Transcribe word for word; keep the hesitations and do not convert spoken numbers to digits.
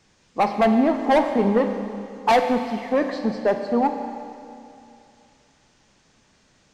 Was man hier vorfindet, eignet sich höchstens dazu,